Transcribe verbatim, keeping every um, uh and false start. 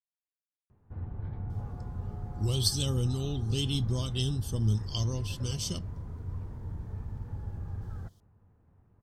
Was there an old lady brought in from an auto smash-up?